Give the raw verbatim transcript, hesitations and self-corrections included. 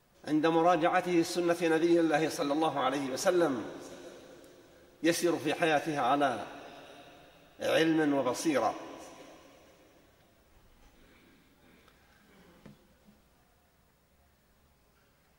عند مراجعته سنة نبي الله صلى الله عليه وسلم يسير في حياته على علم وبصيرة،